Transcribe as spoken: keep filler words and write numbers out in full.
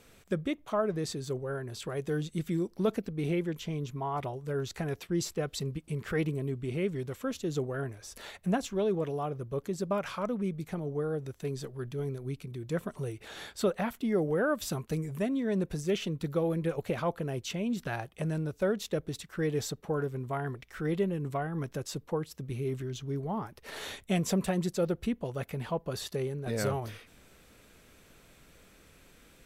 The big part of this is awareness, right? There's, if you look at the behavior change model, there's kind of three steps in, in creating a new behavior. The first is awareness. And that's really what a lot of the book is about. How do we become aware of the things that we're doing that we can do differently? So after you're aware of something, then you're in the position to go into, okay, how can I change that? And then the third step is to create a supportive environment, create an environment that supports the behaviors we want. And sometimes it's other people that can help us stay in that yeah. zone.